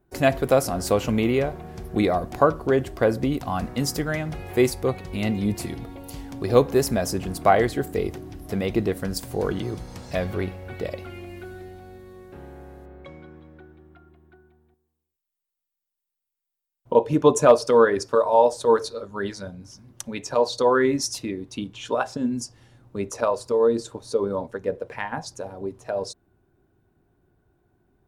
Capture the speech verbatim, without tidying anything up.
Connect with us on social media. We are Park Ridge Presby on Instagram, Facebook, and YouTube. We hope this message inspires your faith to make a difference for you every day. Well, people tell stories for all sorts of reasons. We tell stories to teach lessons. We tell stories so we won't forget the past. Uh, we tell